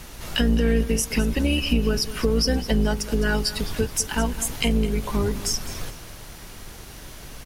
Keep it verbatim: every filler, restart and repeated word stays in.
Under this company he was frozen and not allowed to put out any records.